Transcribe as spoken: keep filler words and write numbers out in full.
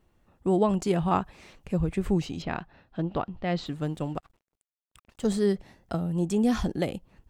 如果忘记的话，可以回去复习一下，很短，大概十分钟吧。就是呃，你今天很累，